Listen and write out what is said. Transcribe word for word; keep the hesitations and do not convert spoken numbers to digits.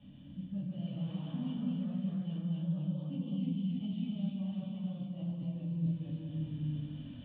because uh, I think there are sticky, and she knows also knows that because